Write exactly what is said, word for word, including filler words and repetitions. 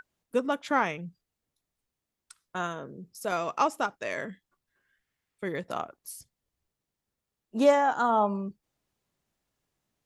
good luck trying. Um, so I'll stop there for your thoughts. Yeah, um,